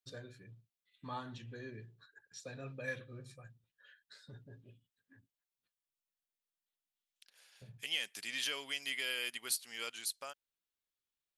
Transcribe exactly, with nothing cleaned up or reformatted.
selfie, mangi, bevi, stai in albergo, che fai? E niente, ti dicevo quindi che di questo mio viaggio in Spagna